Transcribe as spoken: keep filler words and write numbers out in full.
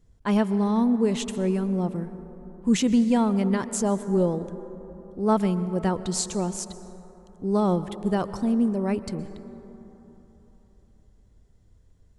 I have long wished for a young lover, who should be young and not self-willed, loving without distrust, loved without claiming the right to it.